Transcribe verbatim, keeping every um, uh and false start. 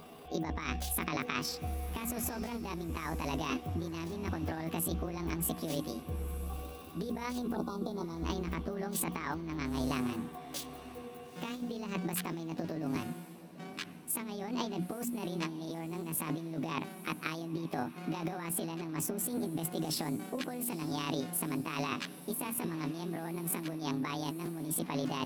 Iba pa, sa Kalacash. Kaso sobrang daming tao talaga, di namin nakontrol kasi kulang ang security. Di ba ang importante naman ay nakatulong sa taong nangangailangan. Kahit di lahat basta may natutulungan. Sa ngayon ay nag-post na rin ang mayor ng nasabing lugar at ayon dito, gagawa sila ng masusing investigasyon ukol sa nangyari. Samantala, isa sa mga miyembro ng Sangguniang Bayan ng munisipalidad